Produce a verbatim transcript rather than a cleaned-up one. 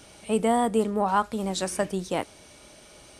عداد المعاقين جسديا.